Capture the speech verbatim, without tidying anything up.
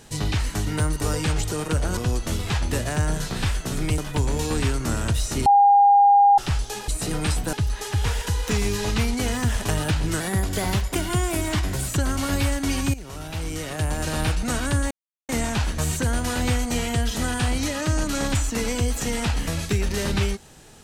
Нам вдвоем что радует, да, вместе бою на все. Все мы с тобой. Ты у меня одна такая, самая милая, родная, самая нежная на свете. Ты для меня.